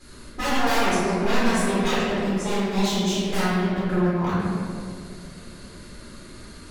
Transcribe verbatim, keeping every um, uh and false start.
Nevertheless, the enormously difficult examination she found had been going on.